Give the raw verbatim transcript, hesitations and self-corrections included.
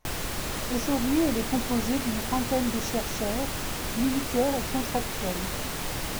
Aujourd'hui, elle est composée d'une trentaine de chercheurs, militaires et contractuels.